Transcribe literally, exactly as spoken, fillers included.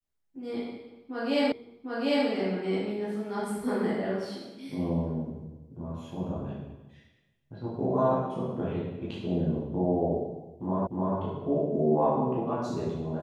ね。まあゲーム、まあゲームでもね、みんなそんな集まんないだろうし。うん。まあ、そうだね。そこがちょっと減ってきてるのと、まあ、あと高校は本当ガチで友達